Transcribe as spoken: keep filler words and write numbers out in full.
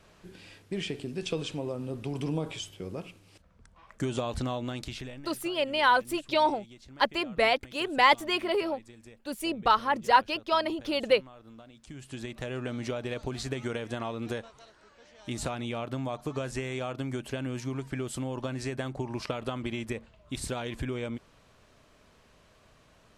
Bir şekilde çalışmalarını durdurmak istiyorlar. gözaltına alınan kişilerin ਤੁਸੀਂ ਇੰਨੇ ਆਲਸੀ ਕਿਉਂ ਹੋ ਅਤੇ ਬੈਠ ਕੇ ਮੈਚ ਦੇਖ ਰਹੇ ਹੋ? ਤੁਸੀਂ ਬਾਹਰ ਜਾ ਕੇ ਕਿਉਂ ਨਹੀਂ ਖੇਡਦੇ? İki üst düzey terörle mücadele polisi de görevden alındı. İnsani Yardım Vakfı Gazze'ye yardım götüren özgürlük filosunu organize eden kuruluşlardan biriydi. İsrail filoya